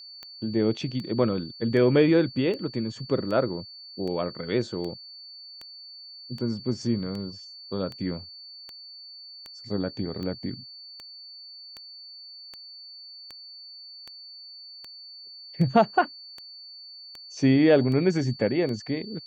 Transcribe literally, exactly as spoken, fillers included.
El dedo chiquito, bueno, el, el dedo medio del pie lo tienen súper largo, o al revés, o... Entonces, pues sí, ¿no? Es relativo, es relativo, relativo. Sí, algunos necesitarían, es que